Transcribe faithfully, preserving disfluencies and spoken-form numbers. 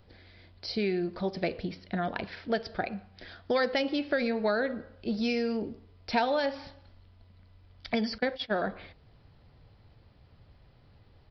to cultivate peace in our life. Let's pray. Lord, thank you for your word. You tell us in Scripture